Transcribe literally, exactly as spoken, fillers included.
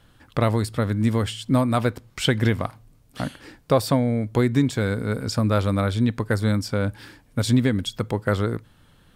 Prawo i Sprawiedliwość no, nawet przegrywa. Tak? To są pojedyncze sondaże na razie, nie pokazujące, znaczy nie wiemy, czy to pokaże